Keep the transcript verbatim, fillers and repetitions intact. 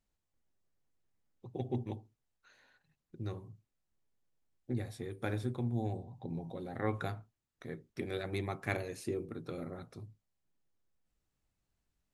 No, no. Ya sé, parece como, como con la Roca, que tiene la misma cara de siempre todo el rato.